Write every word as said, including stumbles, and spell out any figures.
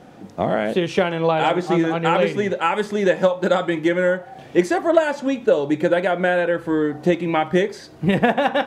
All right. So you're shining a light obviously, on, on your obviously, lady. Obviously, the help that I've been giving her, except for last week, though, because I got mad at her for taking my pics.